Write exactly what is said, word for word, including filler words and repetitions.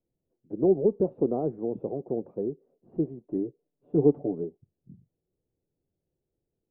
De nombreux personnages vont se rencontrer, s'éviter, se retrouver.